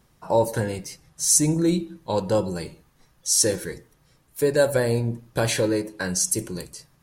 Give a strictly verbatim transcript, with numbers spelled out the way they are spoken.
Alternate singly or doubly. Save it. Feather veined, petiolate and stipulate.